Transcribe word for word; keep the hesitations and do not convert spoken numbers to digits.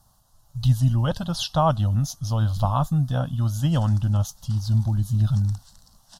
Die Silhouette des Stadions soll Vasen der Joseon-Dynastie symbolisieren.